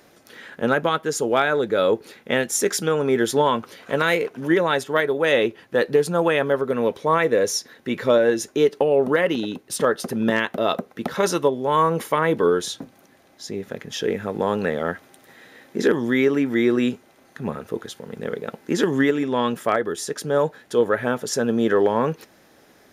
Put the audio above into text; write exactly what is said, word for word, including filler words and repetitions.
And I bought this a while ago, and it's six millimeters long, and I realized right away that there's no way I'm ever going to apply this because it already starts to mat up. Because of the long fibers, see if I can show you how long they are. These are really, really, come on, focus for me, there we go. These are really long fibers, six mil to over half a centimeter long.